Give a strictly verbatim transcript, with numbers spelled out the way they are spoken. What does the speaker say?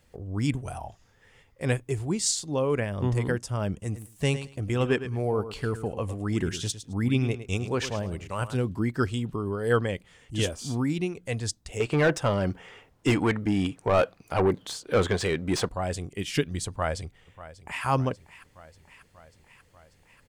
read well. And if, if we slow down, mm-hmm. take our time, and, and think, think and be a little bit more careful of readers, just reading the English language. You don't have to know Greek or Hebrew or Aramaic. Just yes. reading and just taking our time, it would be, well, I would, I was going to say it would be surprising. It shouldn't be surprising. surprising how surprising, much, surprising, surprising, surprising,